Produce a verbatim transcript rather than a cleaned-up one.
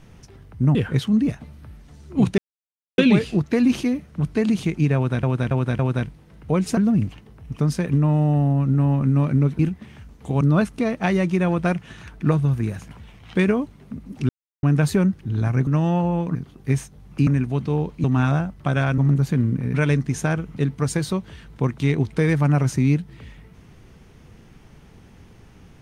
No, yeah. es un día. Usted, usted, usted elige, usted elige ir a votar, a votar, a votar, a votar, o el sábado domingo. Entonces no, no, no, no ir, no es que haya que ir a votar los dos días, pero la recomendación, la no es ir en el voto tomada para la recomendación, ralentizar el proceso, porque ustedes van a recibir